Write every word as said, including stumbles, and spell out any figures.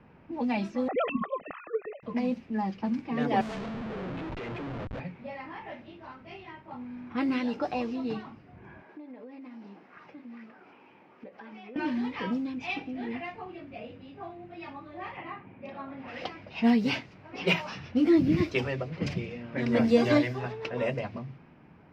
của ngày xưa. Đây là tấm cá là Hoa nam gì có eo cái gì? Nữ hay nam gì? Tự nhiên nam sẽ eo gì? Rồi dạ. Nghỉ ngơi, nghỉ ngơi. Chị phải bấm cho chị. Mình về thôi. Để đẹp không?